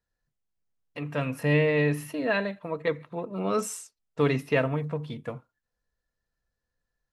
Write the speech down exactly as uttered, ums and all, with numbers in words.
Entonces, sí, dale, como que pudimos turistear muy poquito.